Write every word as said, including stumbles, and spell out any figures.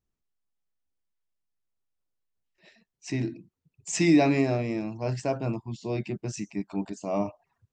Sí, sí, da miedo, da miedo. Sabes que estaba pensando justo hoy que pues sí, que como que estaba